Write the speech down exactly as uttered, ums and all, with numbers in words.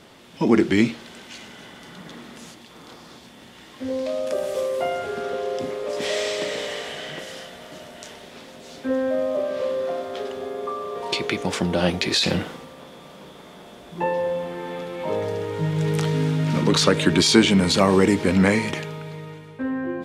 What would it be? Keep people from dying too soon. It looks like your decision has already been made.